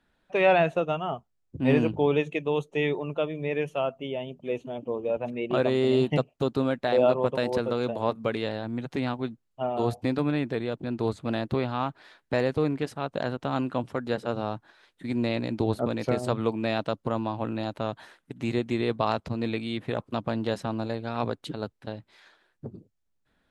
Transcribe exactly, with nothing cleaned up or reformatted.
तो यार ऐसा था ना, मेरे जो हम्म। कॉलेज के दोस्त थे उनका भी मेरे साथ ही यहीं प्लेसमेंट हो गया था, मेरी कंपनी अरे में। तब तो तुम्हें तो टाइम का यार वो तो पता ही बहुत चलता होगा, अच्छा है। बहुत बढ़िया है। मेरे तो यहाँ कुछ दोस्त हाँ। नहीं, तो मैंने इधर ही अपने दोस्त बनाए। तो यहाँ पहले तो इनके साथ ऐसा था, अनकंफर्ट जैसा था, क्योंकि नए नए दोस्त बने अच्छा। थे, सब लोग नया था, पूरा माहौल नया था। फिर धीरे धीरे बात होने लगी, फिर अपनापन जैसा आने लगा, अब अच्छा लगता है।